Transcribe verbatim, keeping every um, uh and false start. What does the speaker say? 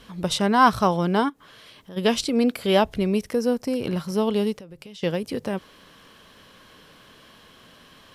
בשנה האחרונה הרגשתי מין קריאה פנימית כזאת, לחזור להיות איתה בקשר. ראיתי אותה